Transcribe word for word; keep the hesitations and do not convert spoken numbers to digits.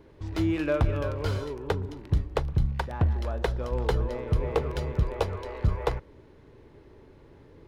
Feel the gold that was stolen.